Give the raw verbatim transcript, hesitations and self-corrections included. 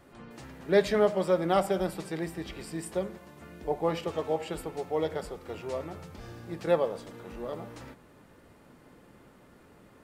Лечиме позади нас еден социјалистички систем, по кој што како општество пополека се откажуваме и треба да се откажуваме.